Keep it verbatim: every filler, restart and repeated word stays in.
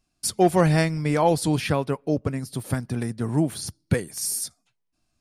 This overhang may also shelter openings to ventilate the roof space.